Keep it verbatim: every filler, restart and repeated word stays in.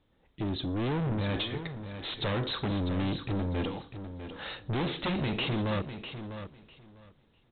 is real magic starts when you meet in the middle. This statement came up